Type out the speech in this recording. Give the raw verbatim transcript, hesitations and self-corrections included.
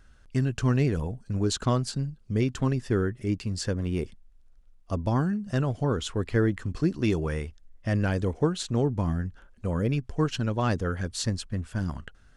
In a tornado in Wisconsin, May twenty-third, eighteen seventy-eight, a barn and a horse were carried completely away, and neither horse nor barn nor any portion of either have since been found.